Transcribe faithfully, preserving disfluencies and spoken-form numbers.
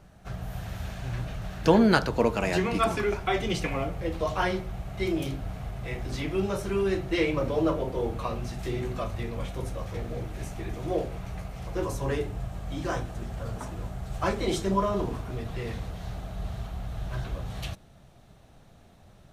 どんなところからやっていくのか。自分がする、相手にしてもらう、えっと、相手に、えっと、自分がする上で今どんなことを感じているかっていうのが一つだと思うんですけれども、例えばそれ以外といったらですけど、相手にしてもらうのも含めて